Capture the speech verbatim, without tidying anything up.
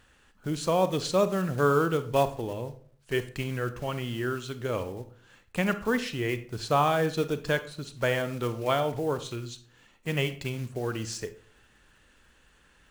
who saw the southern herd of buffalo fifteen or twenty years ago can appreciate the size of the Texas band of wild horses in eighteen forty-six.